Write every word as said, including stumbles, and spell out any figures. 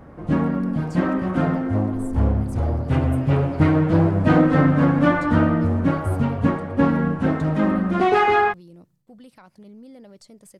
Pubblicato nel millenovecentosette